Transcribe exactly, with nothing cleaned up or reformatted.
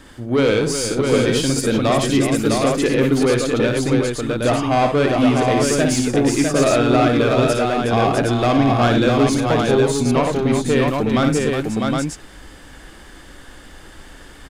Worse conditions than lastly infrastructure everywhere is collapsing. The harbour is a cesspool. Equal allied levels are at alarming high levels. Potholes not repaired for months.